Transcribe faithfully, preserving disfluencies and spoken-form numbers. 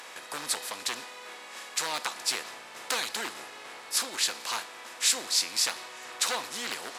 工作方针：抓党建、带队伍、促审判、树形象、创一流、